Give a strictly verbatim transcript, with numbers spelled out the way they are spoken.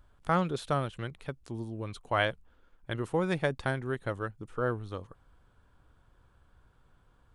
Profound astonishment kept the little ones quiet, and before they had time to recover, the prayer was over.